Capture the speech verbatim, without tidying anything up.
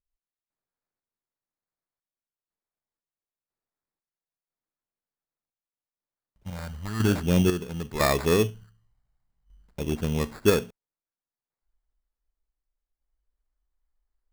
And here it is rendered in the browser. Everything looks good.